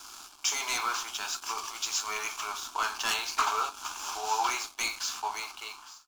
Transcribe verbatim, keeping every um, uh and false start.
three neighbors which, has clo which is very close. One Chinese neighbor who always bakes for me cakes.